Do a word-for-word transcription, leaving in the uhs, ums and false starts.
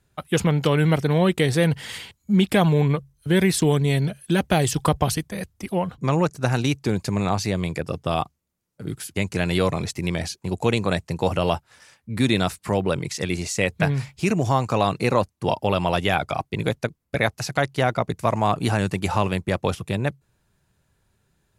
jos mä nyt olen ymmärtänyt oikein sen, mikä mun verisuonien läpäisykapasiteetti on. Mä luulen, että tähän liittyy nyt semmoinen asia, minkä tota, yksi jenkkiläinen journalisti nimesi niin kuin kodinkoneiden kohdalla good enough problemiksi, eli siis se, että mm. hirmu hankala on erottua olemalla jääkaappi. Niin kuin, että periaatteessa kaikki jääkaapit varmaan ihan jotenkin halvimpia pois lukien ne